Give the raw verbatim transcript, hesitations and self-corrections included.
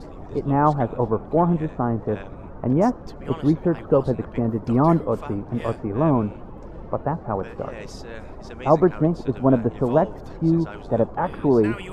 It now has over four hundred scientists, and yes, its research scope has expanded beyond Otzi and Otzi alone, but that's how it starts. Albert Zink is one of the select few that have actually